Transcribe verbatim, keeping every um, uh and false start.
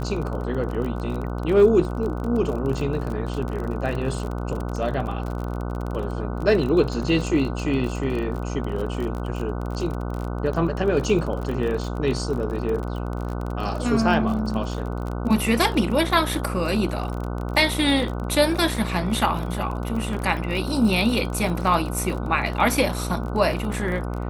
进口这个，比如已经因为物物物种入侵，那肯定是比如你带一些种子啊干嘛的，或者是，但你如果直接去去去去，比如去就是进，要他们他们有进口这些类似的这些啊蔬菜嘛，嗯、超市。我觉得理论上是可以的，但是真的是很少很少，就是感觉一年也见不到一次有卖的，而且很贵，就是